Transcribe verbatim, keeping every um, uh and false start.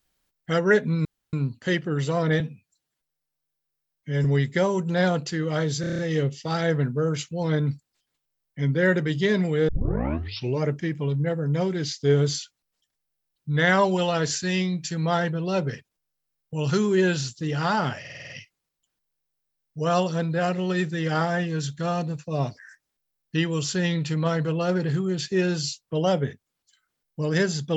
I've written papers on it. And we go now to Isaiah five and verse one. And there to begin with, a lot of people have never noticed this. Now will I sing to my beloved. Well, who is the I? Well, undoubtedly the I is God the Father. He will sing to my beloved. Who is his beloved? Well, his